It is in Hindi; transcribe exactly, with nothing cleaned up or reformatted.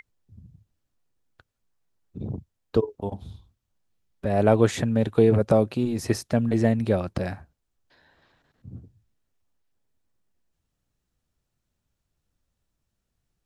तो पहला क्वेश्चन मेरे को ये बताओ कि सिस्टम डिज़ाइन क्या होता है।